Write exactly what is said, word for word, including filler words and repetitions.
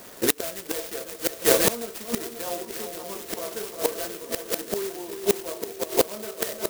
Витамин номер четыре. Для улучшения мышц процесса организма. По его номер пять.